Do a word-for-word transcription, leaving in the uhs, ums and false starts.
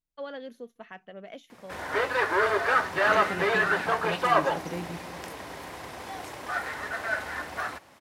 ولا غير صدفه حتى، ما بقاش في خالص.